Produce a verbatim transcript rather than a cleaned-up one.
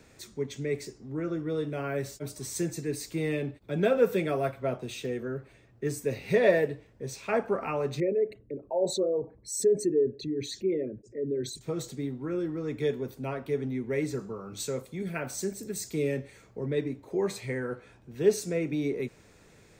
which makes it really, really nice. It comes to sensitive skin. Another thing I like about this shaver is the head is hyperallergenic and also sensitive to your skin. And they're supposed to be really, really good with not giving you razor burns. So if you have sensitive skin or maybe coarse hair, this may be a